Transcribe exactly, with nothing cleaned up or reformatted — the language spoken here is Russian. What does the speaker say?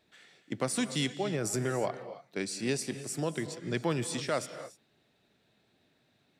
И, по сути, Япония замерла. То есть, если посмотрите на Японию сейчас,